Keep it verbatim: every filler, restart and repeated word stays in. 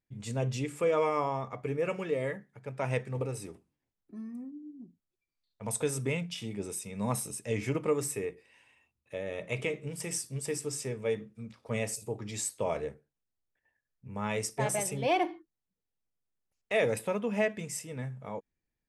Dinadi foi a, a primeira mulher a cantar rap no Brasil. Hum, É umas coisas bem antigas, assim. Nossa, é, juro pra você. É, é que não sei, se- não sei se você vai conhece um pouco de história, mas para pensa assim. brasileira? É, a história do rap em si, né?